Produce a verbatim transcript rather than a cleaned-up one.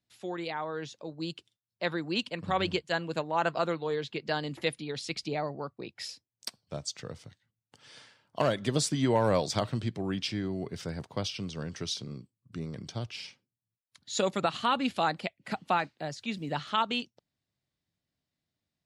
forty hours a week every week and probably mm-hmm. get done with a lot of other lawyers get done in fifty or sixty hour work weeks. That's terrific. All right. Give us the U R Ls. How can people reach you if they have questions or interest in being in touch? So for the hobby podcast, uh, excuse me, the hobby